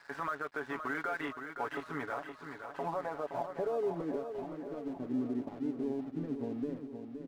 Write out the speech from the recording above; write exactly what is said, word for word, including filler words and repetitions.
말씀하셨듯이 불갈이 어, 좋습니다. 좋습니다. 총선에서 새로운 인물과 가진 분들이 많이 들어오시면 좋은데